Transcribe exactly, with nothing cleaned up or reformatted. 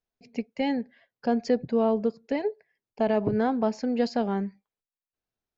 бийликтин концептуалдыктын тарабынан басым жасаган.